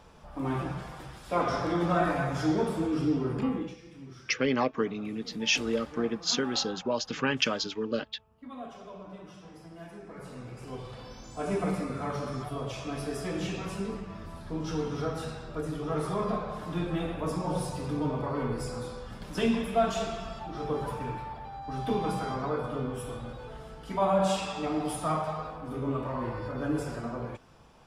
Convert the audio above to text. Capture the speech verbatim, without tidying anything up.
Train operating units initially operated services whilst the franchises were let. Уже трудно стартовать в другую сторону. Кибагач я могу старт в другом направлении, когда несколько направлений.